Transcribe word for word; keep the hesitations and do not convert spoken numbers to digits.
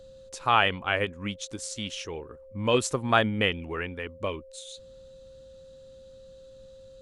time I had reached the seashore, most of my men were in their boats.